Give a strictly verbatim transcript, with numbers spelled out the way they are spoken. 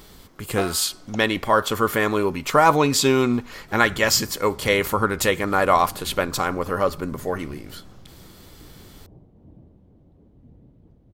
because many parts of her family will be traveling soon, and I guess it's okay for her to take a night off to spend time with her husband before he leaves.